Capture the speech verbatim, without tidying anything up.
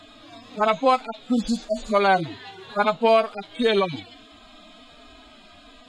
par rapport ak cursus scolaire bi par rapport ak Thielom